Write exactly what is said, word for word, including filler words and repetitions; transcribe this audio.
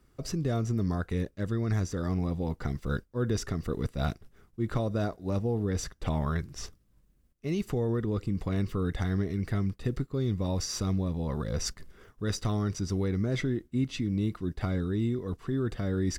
Ups and downs in the market, everyone has their own level of comfort or discomfort with that. We call that level risk tolerance. Any forward-looking plan for retirement income typically involves some level of risk. Risk tolerance is a way to measure each unique retiree or pre-retiree's